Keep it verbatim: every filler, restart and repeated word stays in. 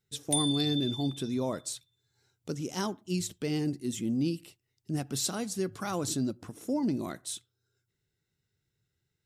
farmland and home to the arts. But the Out East Band is unique in that besides their prowess in the performing arts,